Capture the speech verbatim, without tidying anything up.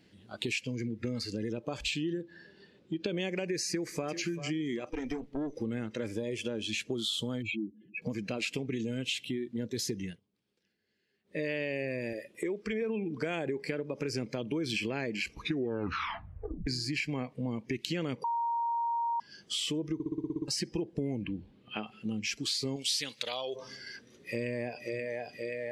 a questão de mudanças da lei da partilha e também agradecer o fato de aprender um pouco, né, através das exposições de convidados tão brilhantes que me antecederam. É, eu, em primeiro lugar, eu quero apresentar dois slides, porque eu acho que existe uma, uma pequena sobre o que está se propondo a, na discussão central é, é, é